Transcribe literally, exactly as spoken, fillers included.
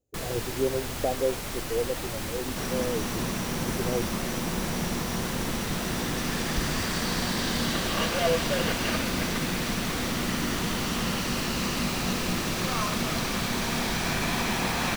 A veces vienen bandas de toda Latinoamérica,